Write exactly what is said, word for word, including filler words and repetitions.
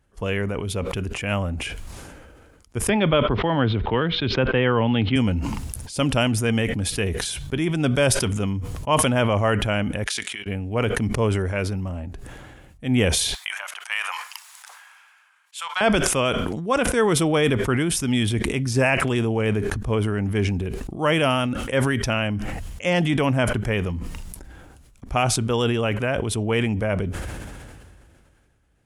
player that was up to the challenge. The thing about performers, of course, is that they are only human. Sometimes they make mistakes, but even the best of them often have a hard time executing what a composer has in mind. And yes, you have to pay them. So Babbitt thought, what if there was a way to produce the music exactly the way the composer envisioned it, right on, every time, and you don't have to pay them? A possibility like that was awaiting Babbitt.